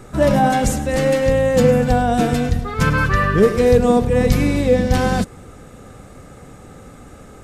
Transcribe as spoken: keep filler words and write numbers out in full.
De las penas, de que no creí en las